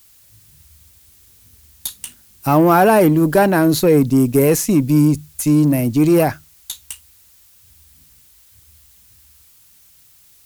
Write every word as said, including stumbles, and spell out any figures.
Àwọn ará ìlú Ghana ń sọ èdè Gẹ̀ẹ́sì bíi ti Nàìjíríà.